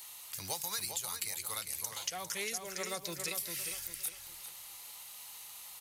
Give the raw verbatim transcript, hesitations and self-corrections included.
Un buon pomeriggio anche Enrico Radino. Ciao Chris, buongiorno a tutti.